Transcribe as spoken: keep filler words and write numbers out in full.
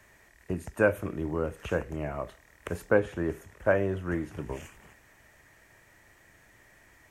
It's definitely worth checking out, especially if the pay is reasonable.